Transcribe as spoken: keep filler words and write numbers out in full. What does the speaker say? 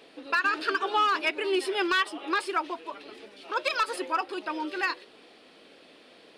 para thana omo April ni sime March masirok proti masa si borok thoi tong ongkela